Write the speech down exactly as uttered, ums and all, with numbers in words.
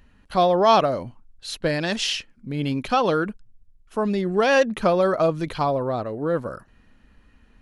Colorado, Spanish, meaning colored, from the red color of the Colorado River.